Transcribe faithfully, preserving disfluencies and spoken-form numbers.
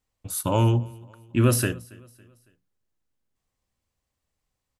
Sol. E você?